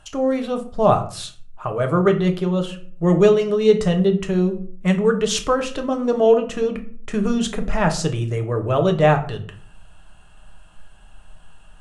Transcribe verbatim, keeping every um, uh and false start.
Stories of plots, however ridiculous, were willingly attended to, and were dispersed among the multitude to whose capacity they were well adapted.